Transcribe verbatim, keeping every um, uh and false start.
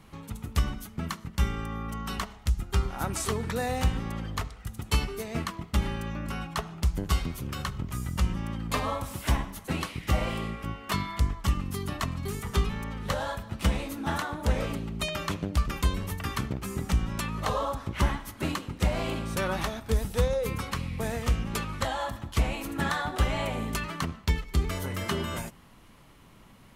I'm so glad, yeah. Oh, happy day. Love came my way. Oh, happy day. Said a happy day. Way. Love came my way.